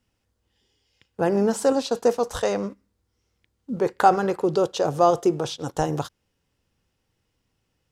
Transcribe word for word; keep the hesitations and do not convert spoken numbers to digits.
ואני אנסה לשתף אתכם בכמה נקודות שעברתי בשנתיים וחצי.